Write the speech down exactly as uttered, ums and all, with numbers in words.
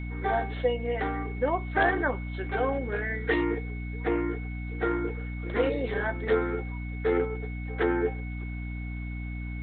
I'm singing, no fair notes, so don't worry. Be happy.